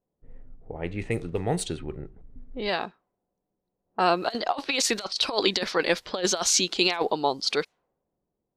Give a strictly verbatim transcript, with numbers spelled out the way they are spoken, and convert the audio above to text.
Why do you think that the monsters wouldn't? Yeah. Um, and obviously that's totally different if players are seeking out a monster.